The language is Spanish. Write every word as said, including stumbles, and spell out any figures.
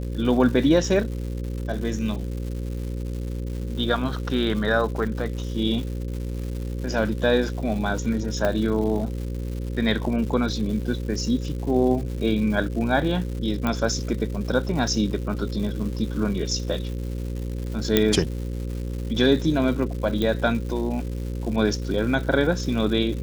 ¿Lo volvería a hacer? Tal vez no. Digamos que me he dado cuenta que pues ahorita es como más necesario tener como un conocimiento específico en algún área y es más fácil que te contraten así de pronto tienes un título universitario. Entonces, sí. Yo de ti no me preocuparía tanto como de estudiar una carrera, sino de